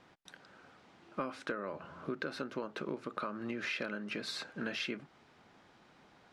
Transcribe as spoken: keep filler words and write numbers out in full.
After all, who doesn't want to overcome new challenges and achieve